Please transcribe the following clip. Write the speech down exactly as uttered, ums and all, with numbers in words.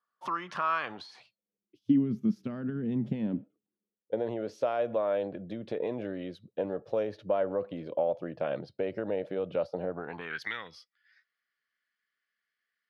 three times he was the starter in camp. And then he was sidelined due to injuries and replaced by rookies all three times. Baker Mayfield, Justin Herbert, and Davis Mills.